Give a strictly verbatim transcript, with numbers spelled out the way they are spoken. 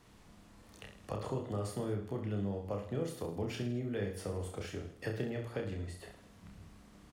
Подход на основе подлинного партнерства больше не является роскошью, это необходимость.